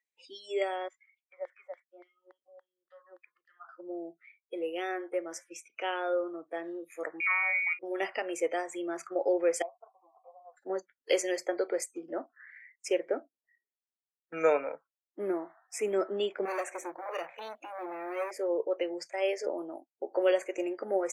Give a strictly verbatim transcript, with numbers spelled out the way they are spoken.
tejidas, esas quizás tienen un, un toque un poquito más como elegante, más sofisticado, no tan formal, como unas camisetas así más como oversize, como ese no es tanto tu estilo, ¿cierto? No, no. No, sino ni como las que son como graffiti, o, o te gusta eso o no, o como las que tienen como